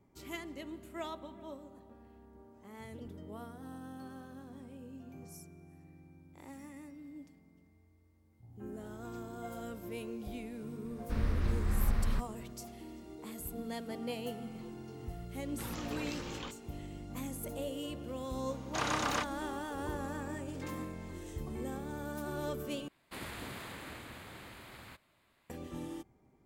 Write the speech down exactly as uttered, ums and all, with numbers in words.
and improbable and wise, and loving you is tart as lemonade and sweet as April wine. Loving